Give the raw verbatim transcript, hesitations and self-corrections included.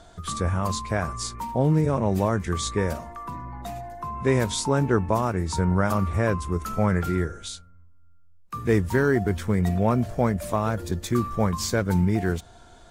to house cats, only on a larger scale. They have slender bodies and round heads with pointed ears. They vary between one point five to two point seven meters